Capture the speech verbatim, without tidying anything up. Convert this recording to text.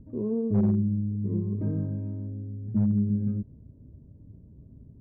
Ooh, ooh, ooh.